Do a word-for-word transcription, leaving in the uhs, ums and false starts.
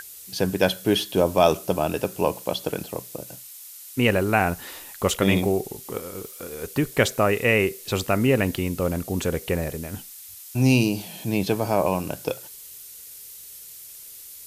sen pitäisi pystyä välttämään niitä blockbusterin droppeja. Mielellään, koska niin. Niin kuin, tykkäs tai ei, se on sitä mielenkiintoinen, kun se ei ole geneerinen. Niin, niin se vähän on, että